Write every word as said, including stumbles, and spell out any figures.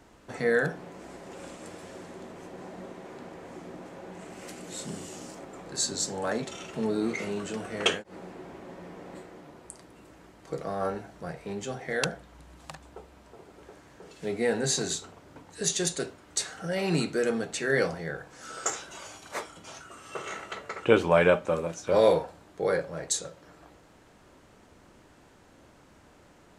hair, so this is light blue angel hair. Put on my angel hair, and again, this is this is just a tiny bit of material here. It does light up though, that stuff. Oh boy, it lights up.